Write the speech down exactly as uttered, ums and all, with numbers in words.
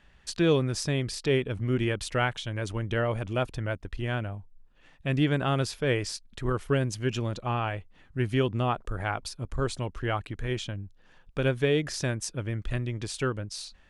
still in the same state of moody abstraction as when Darrow had left him at the piano, and even Anna's face, to her friend's vigilant eye, revealed not, perhaps, a personal preoccupation, but a vague sense of impending disturbance.